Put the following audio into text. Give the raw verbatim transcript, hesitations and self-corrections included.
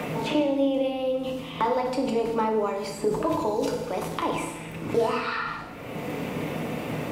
cheerleading. I like to drink my water super cold with ice. Yeah.